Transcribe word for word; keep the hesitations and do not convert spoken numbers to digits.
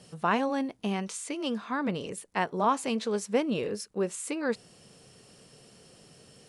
violin and singing harmonies at Los Angeles venues with singer